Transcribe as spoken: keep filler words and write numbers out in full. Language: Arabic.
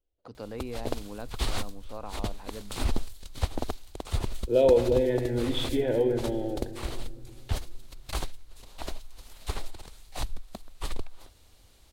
قتالية يعني، ملاكمة، مصارعة، الحاجات دي؟ لا والله يعني ماليش فيها قوي انا.